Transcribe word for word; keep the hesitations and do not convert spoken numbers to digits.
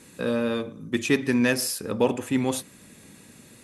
آه، بتشد الناس برضو في